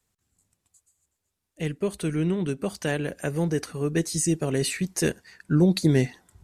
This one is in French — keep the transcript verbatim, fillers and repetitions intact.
Elle porte le nom de Portal avant d'être rebaptisée par la suite Lonquimay.